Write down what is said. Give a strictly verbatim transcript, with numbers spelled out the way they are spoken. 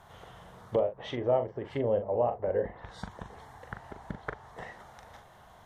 But she's obviously feeling a lot better.